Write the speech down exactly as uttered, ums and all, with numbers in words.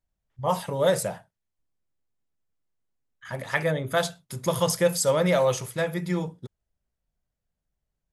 بحر واسع. حاجه حاجه ما ينفعش تتلخص كده في ثواني او اشوف لها فيديو.